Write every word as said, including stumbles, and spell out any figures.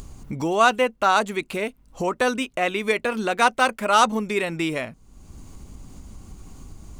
ਗੋਆ ਦੇ ਤਾਜ ਵਿਖੇ ਹੋਟਲ ਦੀ ਐਲੀਵੇਟਰ ਲਗਾਤਾਰ ਖ਼ਰਾਬ ਹੁੰਦੀ ਰਹਿੰਦੀ ਹੈ।